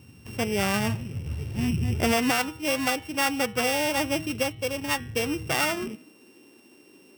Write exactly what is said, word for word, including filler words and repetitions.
So yeah. Mm-hmm. And my mom came munching on the bed as if she just didn't have dim sum.